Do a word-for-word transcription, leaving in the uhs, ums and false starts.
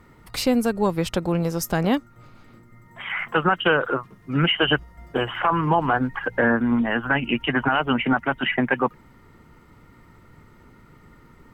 w księdza głowie szczególnie zostanie? To znaczy, myślę, że sam moment, kiedy znalazłem się na placu Świętego